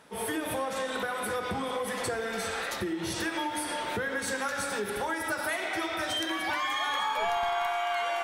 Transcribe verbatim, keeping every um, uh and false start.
Vier Vorstände bei unserer Pur Musik Challenge, die Stimmungs-Böhmische Neustift. Wo ist der Fanclub der Stimmungs-Böhmische Neustift?